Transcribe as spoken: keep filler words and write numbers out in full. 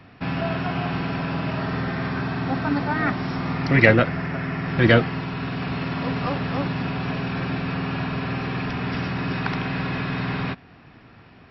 Up on the grass. There we go, look. There we go. Oh, oh, oh.